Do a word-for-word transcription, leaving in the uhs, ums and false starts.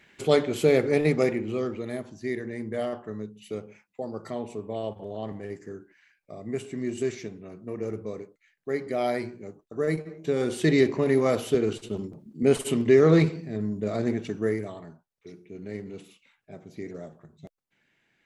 I'd like to say if anybody deserves an amphitheater named after him, it's uh, former Councilor Bob Wanamaker, uh, Mister Musician, uh, no doubt about it. Great guy, a great uh, City of Quinte West citizen. Miss him dearly, and uh, I think it's a great honor to, to name this amphitheater after him.